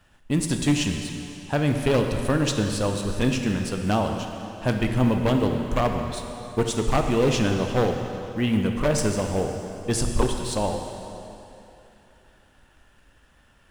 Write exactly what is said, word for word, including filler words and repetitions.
Institutions, having failed to furnish themselves with instruments of knowledge, have become a bundle of problems, which the population as a whole, reading the press as a whole, is supposed to solve.